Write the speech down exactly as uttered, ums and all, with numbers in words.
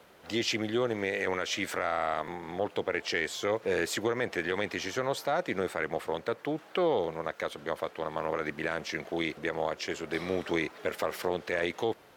dieci milioni è una cifra molto per eccesso, eh, sicuramente gli aumenti ci sono stati, noi faremo fronte a tutto, non a caso abbiamo fatto una manovra di bilancio in cui abbiamo acceso dei mutui per far fronte ai costi.